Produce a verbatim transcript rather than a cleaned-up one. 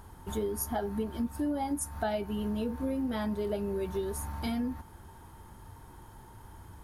languages have been influenced by the neighboring Mande languages in